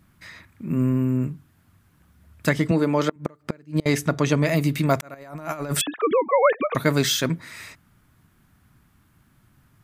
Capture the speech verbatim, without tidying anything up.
Mm, tak jak mówię, może Brock Purdy nie jest na poziomie M V P Matta Ryana, ale w trochę wyższym.